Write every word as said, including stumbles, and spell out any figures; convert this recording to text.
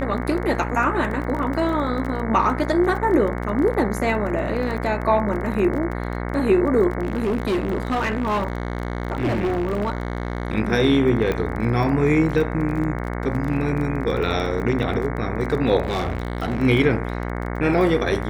cái bọn chúng nhà tộc đó là nó cũng không có bỏ cái tính nết đó được, không biết làm sao mà để cho con mình nó hiểu nó hiểu được, nó hiểu chuyện được hơn anh hơn, rất là ừ. buồn luôn á. Anh thấy bây giờ tụi nó mới lớp cấp mới, mới gọi là đứa nhỏ đứa mà mới cấp một mà anh nghĩ rằng nó nói như vậy